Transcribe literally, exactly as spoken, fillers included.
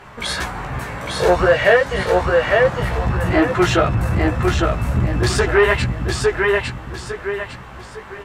Over the head, over the head, over the head, and push up, and push up. And this is a great extra. This is a great extra. This is a great extra. This is a great.